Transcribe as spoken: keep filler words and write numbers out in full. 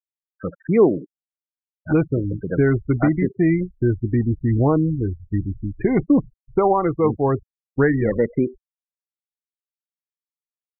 for fuel. Listen, there's the B B C, there's the B B C One, there's the B B C Two, so on and so forth. Radio. Yeah,